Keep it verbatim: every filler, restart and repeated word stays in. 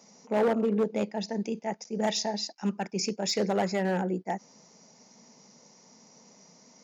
Inclouen biblioteques d'entitats diverses amb participació de la Generalitat.